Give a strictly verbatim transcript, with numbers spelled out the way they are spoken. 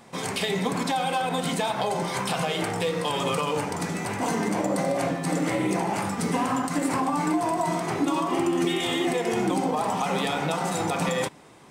剣国ジャーラの膝を叩いて踊ろう。だってさのんびり寝るのは春や夏だけ。